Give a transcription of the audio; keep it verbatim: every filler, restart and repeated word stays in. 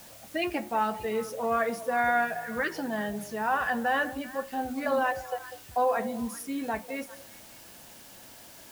think about this, or is there resonance? Yeah, and then people can realize that, oh, I didn't see like this.